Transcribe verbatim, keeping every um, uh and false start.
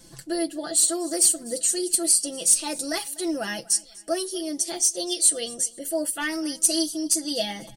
Blackbird watched all this from the tree, twisting its head left and right, blinking and testing its wings before finally taking to the air.